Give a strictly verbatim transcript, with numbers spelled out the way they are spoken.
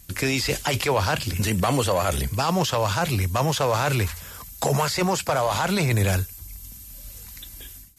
que dice hay que bajarle. Sí, vamos a bajarle. Vamos a bajarle, vamos a bajarle. ¿Cómo hacemos para bajarle, general?